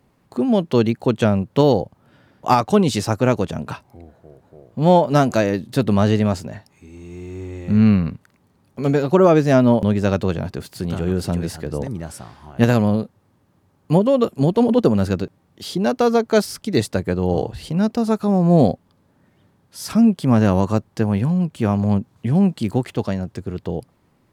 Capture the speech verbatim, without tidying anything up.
福本莉子ちゃんとあ小西桜子ちゃんかほうほうほうもうなんかちょっと混じりますね。へー、うん、これは別にあの乃木坂とかじゃなくて普通に女優さんですけど、ね、皆さん、はい、いやだからももともともとでもないですけど日向坂好きでしたけど日向坂ももうさんきまでは分かってもよんきはもうよんきごきとかになってくると